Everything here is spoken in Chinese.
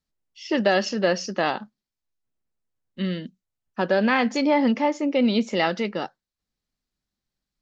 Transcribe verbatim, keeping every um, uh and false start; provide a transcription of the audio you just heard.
是的，是的，是的，嗯，好的，那今天很开心跟你一起聊这个。